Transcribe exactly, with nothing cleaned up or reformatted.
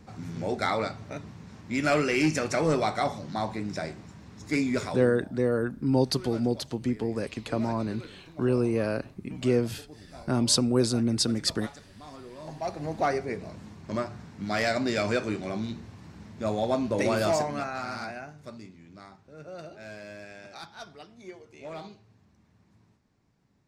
唔好搞啦。然後你就走去話搞熊貓經濟，基於後。There, there are multiple, multiple people that could come on and really uh, give um, some wisdom and some experience. 買咁多貴嘢俾你來，係咪？唔係啊，咁你又去一個月，我諗又話溫度啊，又食物啊，訓練員啊，誒，唔撚要。我諗。